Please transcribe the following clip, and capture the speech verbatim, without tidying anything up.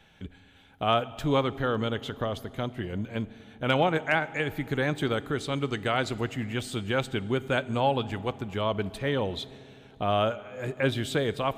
Uh, two other paramedics across the country. And, and, and I want to, ask, if you could answer that, Chris, under the guise of what you just suggested, with that knowledge of what the job entails, uh, as you say, it's often